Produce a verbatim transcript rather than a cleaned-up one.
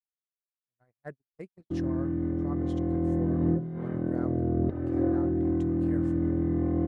And I had to take his charge and promise to conform on the ground that one cannot be too careful.